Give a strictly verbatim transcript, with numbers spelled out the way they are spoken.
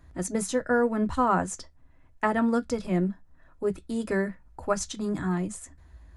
As Mister Irwin paused, Adam looked at him with eager, questioning eyes.